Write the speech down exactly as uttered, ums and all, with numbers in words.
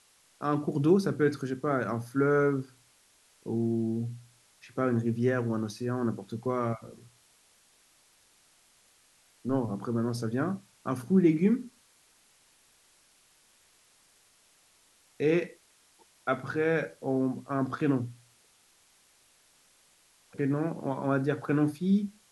Un cours d'eau, ça peut être, je sais pas, un fleuve ou, je sais pas, une rivière ou un océan, n'importe quoi. Non, après maintenant ça vient. Un fruit, légume. Et après, on, un prénom. Prénom, on, on va dire prénom fille,